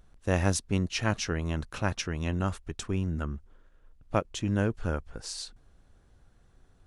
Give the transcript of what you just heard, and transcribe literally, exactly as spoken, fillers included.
There has been chattering and clattering enough between them, but to no purpose.